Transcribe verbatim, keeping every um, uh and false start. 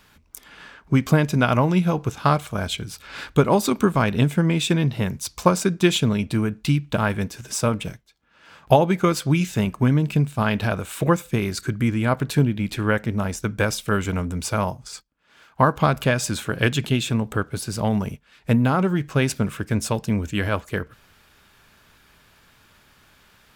We plan to not only help with hot flashes, but also provide information and hints, plus additionally do a deep dive into the subject. All because we think women can find how the fourth phase could be the opportunity to recognize the best version of themselves. Our podcast is for educational purposes only, and not a replacement for consulting with your healthcare.